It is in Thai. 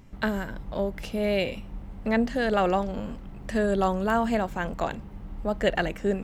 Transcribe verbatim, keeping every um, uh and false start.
อ่าโอเคงั้นเธอเราลองเธอลองเล่าให้เราฟังก่อนว่าเกิดอะไรขึ้น